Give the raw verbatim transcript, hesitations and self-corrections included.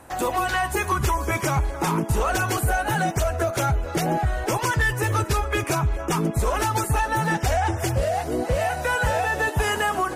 Tumone tiku tumpika, tola musana le kotoka. Tumone tiku tumpika, tola musana le eh eh eh.